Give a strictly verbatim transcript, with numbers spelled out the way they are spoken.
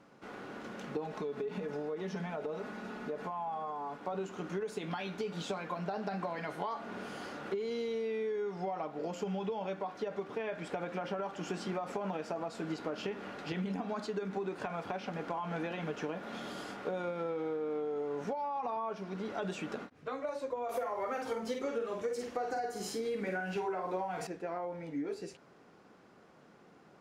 Donc euh, ben, vous voyez, je mets la dose. Il n'y a pas, pas de scrupule. C'est Maïté qui serait contente encore une fois. Et voilà, grosso modo on répartit à peu près, puisqu'avec la chaleur tout ceci va fondre et ça va se dispatcher. J'ai mis la moitié d'un pot de crème fraîche, mes parents me verraient, ils me tueraient. Euh, voilà, je vous dis à de suite. Donc là ce qu'on va faire, on va mettre un petit peu de nos petites patates ici, mélangées au lardon, et cetera au milieu. C'est ce